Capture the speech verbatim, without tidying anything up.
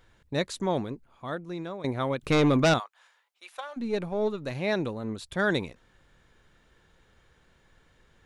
Next moment, hardly knowing how it came about, he found he had hold of the handle and was turning it.